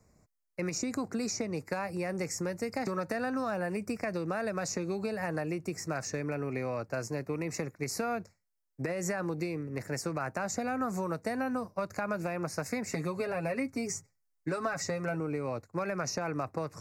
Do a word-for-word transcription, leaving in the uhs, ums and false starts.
הם השיקו כלי שנקרא ינדקס מטריקה, שהוא נותן לנו אנליטיקה דומה למה שגוגל אנליטיקס מאפשרים לנו לראות. אז נתונים של כניסות, באיזה עמודים נכנסו באתר שלנו, והוא נותן לנו עוד כמה דברים נוספים שגוגל אנליטיקס לא מאפשרים לנו לראות, כמו למשל מפות